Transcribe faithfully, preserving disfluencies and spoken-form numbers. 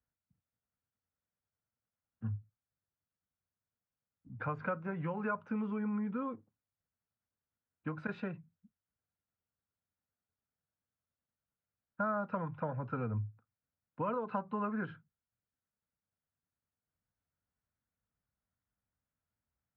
Hı. Kaskadya yol yaptığımız oyun muydu? Yoksa şey. Ha, tamam tamam, hatırladım. Bu arada o tatlı olabilir.